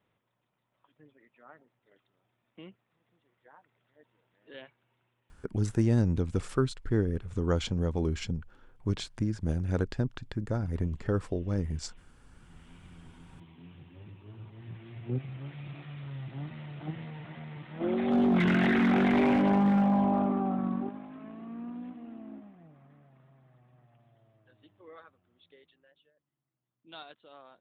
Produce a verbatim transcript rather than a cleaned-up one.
Depends what you're driving compared to it. Hmm? Depends what you're driving compared to it, man. Yeah. It was the end of the first period of the Russian Revolution, which these men had attempted to guide in careful ways. Does Equal Row have a boost gauge in that shit? No, it's uh